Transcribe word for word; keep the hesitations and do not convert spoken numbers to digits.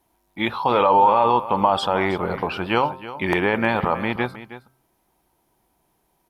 Hijo del abogado Tomás Aguirre Rosselló y de Irene Ramírez.